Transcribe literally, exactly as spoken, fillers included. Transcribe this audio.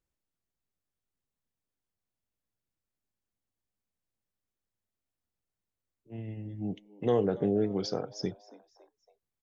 Mm, no, la tengo que usar, sí.